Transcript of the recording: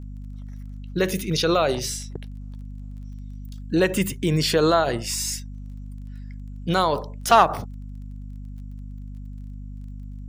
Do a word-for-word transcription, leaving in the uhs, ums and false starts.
let it initialize. Let it initialize. Now tap